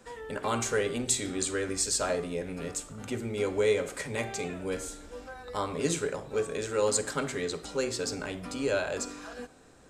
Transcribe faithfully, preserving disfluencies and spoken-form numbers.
an entree into Israeli society, and it's given me a way of connecting with um, Israel, with Israel as a country, as a place, as an idea, as